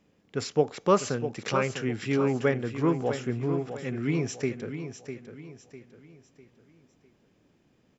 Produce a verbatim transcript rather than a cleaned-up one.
The spokesperson the spokesperson declined to reveal declined when to the group was removed and reinstated.